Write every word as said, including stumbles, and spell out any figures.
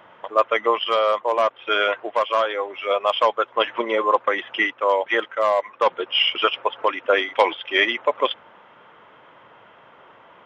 dlatego że Polacy uważają, że nasza obecność w Unii Europejskiej to wielka zdobycz Rzeczpospolitej Polskiej i po prostu